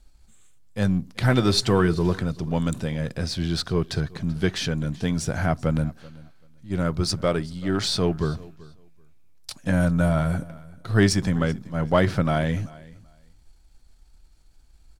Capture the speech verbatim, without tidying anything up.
and kind of the story of the looking at the woman thing, as we just go to conviction and things that happen. And, you know, I was about a year sober. And uh, crazy thing, my, my wife and I,